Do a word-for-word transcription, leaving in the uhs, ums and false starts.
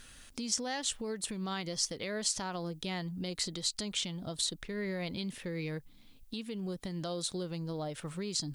These last words remind us that Aristotle again makes a distinction of superior and inferior even within those living the life of reason.